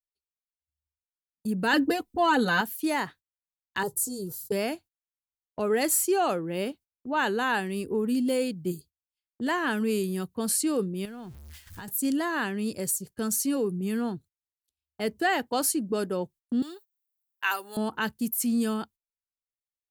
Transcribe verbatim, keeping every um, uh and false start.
Ìbágbépọ̀ àláfíà àti ìfẹ́ ọ̀rẹ́ sí ọ̀rẹ́ wà láàrin orílẹ̀-èdè, láàrin èyàn kan sí òmíràn àti láàrin ẹ̀sìn kan sí òmíràn. Ẹ̀tọ́ ẹ̀kọ́ sì gbọdọ̀ kún àwọn akitiyan